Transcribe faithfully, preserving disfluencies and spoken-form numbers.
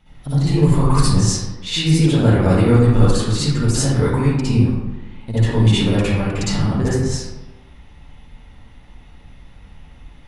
On the day before Christmas, she received a letter by the early post which seemed to have sent her a great deal, and told me she would have to run to town on business.